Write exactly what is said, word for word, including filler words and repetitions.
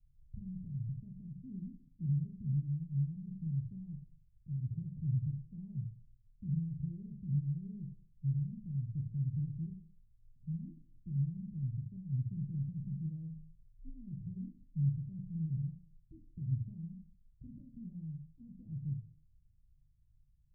การจ่ายที่จะคำสูงจึงได้ปิญญาด้านวิทยาศาสตร์การควบคุมเทคไซล์ปิญญาโทและปิญญาเอกในด้านการปกครองธุรกิจนั้นเป็นด้านการศึกษาอันซึ่งเป็นของผู้เดียวหลายคนมีประกาศนียบัตรติดเป็นฟ้าเพื่อที่ว่าอาจจะเอาไป